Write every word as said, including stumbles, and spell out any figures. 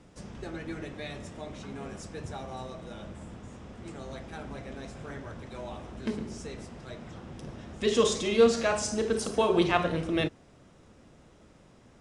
I'm going to do an advanced function, you know, and it spits out all of the, you know, like kind of like a nice framework to go off of, just mm-hmm. to save some type. Visual Studio's got snippet support. We haven't implemented